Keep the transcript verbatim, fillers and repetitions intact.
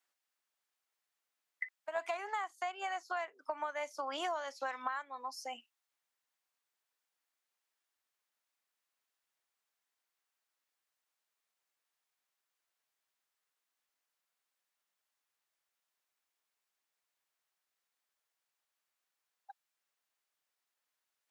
Pero que hay una serie de su, como de su hijo, de su hermano, no sé.